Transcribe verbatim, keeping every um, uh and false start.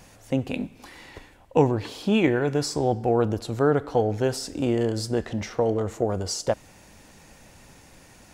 thinking. Over here, this little board that's vertical, this is the controller for the step.